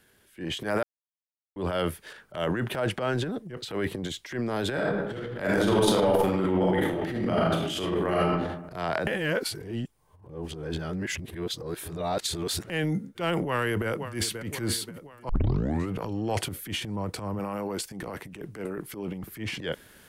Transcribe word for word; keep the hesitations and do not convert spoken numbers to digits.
fish. Now that will have uh, rib cage bones in it, yep. so we can just trim those out. And there's also often little what we call pin bones, which sort of run uh, at yes. And don't worry about worry this about, because I've ordered a lot of fish in my time, and I always think I could get better at filleting fish. Yeah.